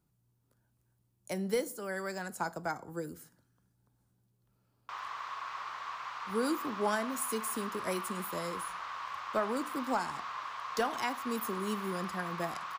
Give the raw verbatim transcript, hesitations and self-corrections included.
In this story, we're going to talk about Ruth. Ruth one, sixteen through eighteen says, "But Ruth replied, 'Don't ask me to leave you and turn back.